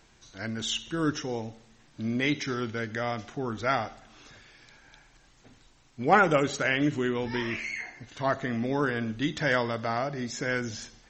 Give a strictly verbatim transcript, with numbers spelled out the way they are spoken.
and the spiritual nature that God pours out. One of those things we will be talking more in detail about, he says,